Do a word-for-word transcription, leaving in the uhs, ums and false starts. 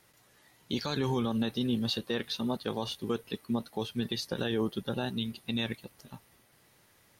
Igal juhul on need inimesed erksamad ja vastuvõtlikumad kosmilistele jõududele ning energiatele.